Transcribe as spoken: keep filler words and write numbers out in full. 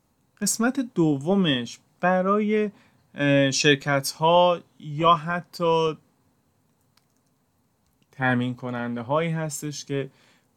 قسمت دومش برای شرکت‌ها یا حتی تامین کننده هایی هستش که